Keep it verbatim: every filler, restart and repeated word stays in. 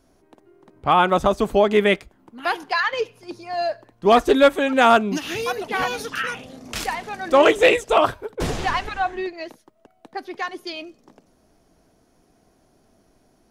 Pan, was hast du vor? Geh weg. Nein. Was? Gar nichts. Ich, äh... Du hast den Löffel in der Hand. Nein, hab ich gar nicht. Ich bin einfach nur doch, lügen. Ich seh's doch. Der einfach nur am Lügen ist. Du kannst mich gar nicht sehen.